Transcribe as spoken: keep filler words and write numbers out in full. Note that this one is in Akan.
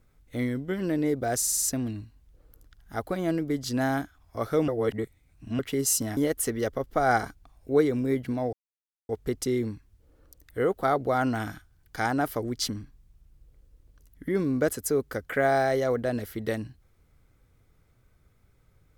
Nhwiren ebaasa mu. Akonnwa no bi gyina ɔha mu wɔ de mmɔtwe asia. Yɛ tebea papa a wɔyɛ mu adwuma wɔ petee mu. Ɛrekɔ aboa ano a kaa no afa wukyim. Wim bɛtetew kakra a woda no afi dan.